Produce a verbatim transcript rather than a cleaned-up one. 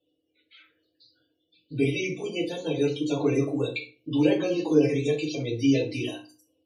Bere ipuinetan agertutako lekuak Durangaldeko herriak eta mendiak dira.